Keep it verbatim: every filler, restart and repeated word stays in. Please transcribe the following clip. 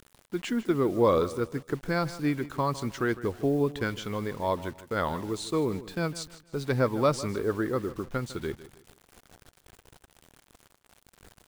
The truth of it was that the capacity to concentrate the whole attention on the object found was so intense as to have lessened every other propensity.